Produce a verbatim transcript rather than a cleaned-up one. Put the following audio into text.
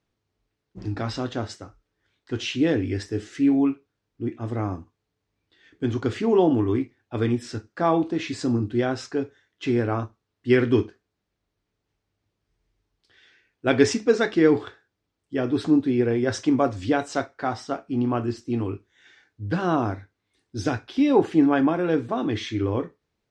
în casa aceasta, căci el este fiul lui Avraam. Pentru că Fiul omului a venit să caute și să mântuiască ce era pierdut. L-a găsit pe Zacheu, i-a adus mântuire, i-a schimbat viața, casa, inima, destinul. Dar Zacheu, fiind mai marele vameșilor,